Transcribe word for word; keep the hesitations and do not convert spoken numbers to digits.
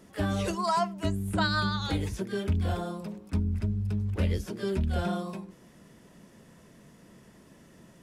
go? You love this song. Where does the good go? Where does the good go?